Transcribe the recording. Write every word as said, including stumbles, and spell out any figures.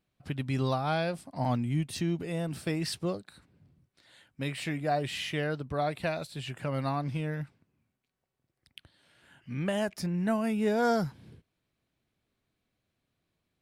Happy to be live on YouTube and Facebook. Make sure you guys share the broadcast as you're coming on here. Metanoia.